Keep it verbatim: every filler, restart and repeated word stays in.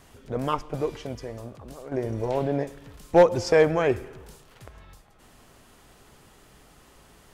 The mass production thing, I'm, I'm not really involved in it. But the same way,